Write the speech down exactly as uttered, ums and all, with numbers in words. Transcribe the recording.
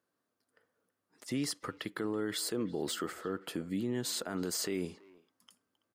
These particular symbols refer to Venus and the sea.